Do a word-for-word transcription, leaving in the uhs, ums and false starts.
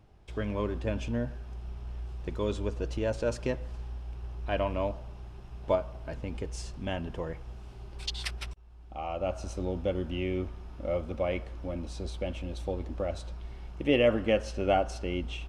spring-loaded tensioner that goes with the T S S kit. I don't know, but I think it's mandatory. Uh, that's just a little better view of the bike when the suspension is fully compressed. If it ever gets to that stage,